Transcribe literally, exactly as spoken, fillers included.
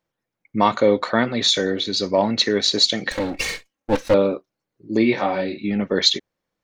Mako currently serves as a volunteer assistant coach with the Lehigh University.